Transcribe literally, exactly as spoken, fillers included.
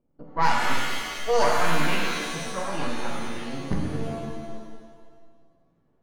The Friday, or a major petroleum company.